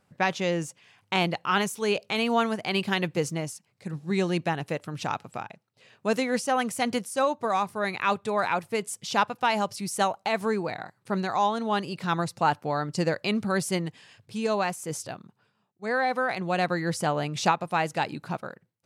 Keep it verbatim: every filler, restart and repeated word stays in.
fetches. And honestly, anyone with any kind of business could really benefit from Shopify. Whether you're selling scented soap or offering outdoor outfits, Shopify helps you sell everywhere, from their all-in-one e-commerce platform to their in-person P O S system. Wherever and whatever you're selling, Shopify's got you covered.